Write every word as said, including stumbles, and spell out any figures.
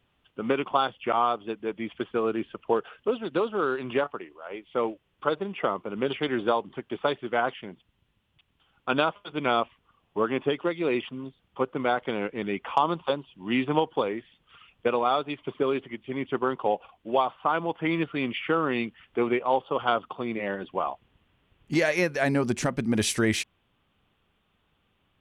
the middle-class jobs that, that these facilities support, those were, those were in jeopardy, right? So President Trump and Administrator Zeldin took decisive actions. Enough is enough. We're going to take regulations, put them back in a, in a common-sense, reasonable place that allows these facilities to continue to burn coal while simultaneously ensuring that they also have clean air as well. Yeah, I know the Trump administration